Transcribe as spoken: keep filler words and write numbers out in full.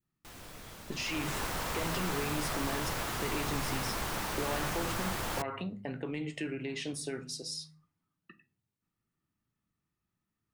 The Chief, Kenton Raines, commands the agencies: law enforcement, parking, and community relations services.